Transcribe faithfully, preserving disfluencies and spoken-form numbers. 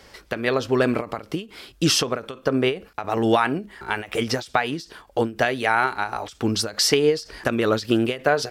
també les volem repartir i sobretot també avaluant en aquells espais on hi ha els punts d'accés, també les guinguetes,